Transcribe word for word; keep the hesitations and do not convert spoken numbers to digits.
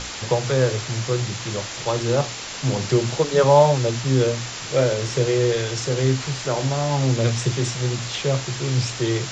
On campait avec mon pote depuis genre trois heures. Bon, on était au premier rang, on a pu euh, ouais, serrer, serrer tous leurs mains, on a, s'est fait signer des t-shirts et tout, mais c'était